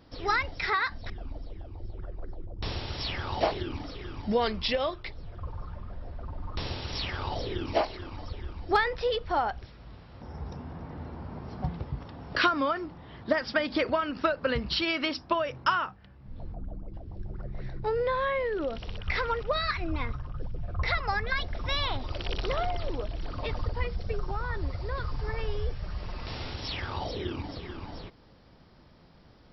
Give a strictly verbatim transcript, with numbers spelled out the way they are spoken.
One cup. One jug. One teapot. Come on, let's make it one football and cheer this boy up. Oh no! Come on, one! Come on, like this! No! It's supposed to be one, not three.